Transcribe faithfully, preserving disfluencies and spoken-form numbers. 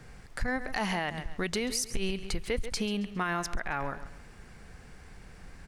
Curve ahead. Reduce speed to fifteen miles per hour.